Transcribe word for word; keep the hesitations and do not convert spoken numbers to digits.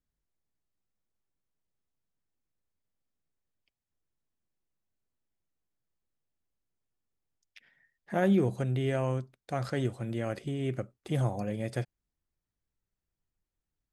ถ้าอยู่คนเดียวตอนเคยอยู่คนเดียวที่แบบที่หออะไรเงี้ยจะ